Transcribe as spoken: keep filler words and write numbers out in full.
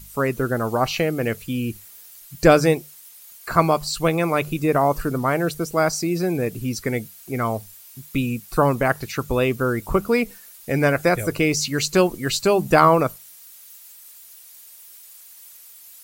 afraid they're going to rush him. And if he doesn't come up swinging like he did all through the minors this last season, that he's going to, you know, be thrown back to triple A very quickly. And then if that's yep. the case, you're still, you're still down a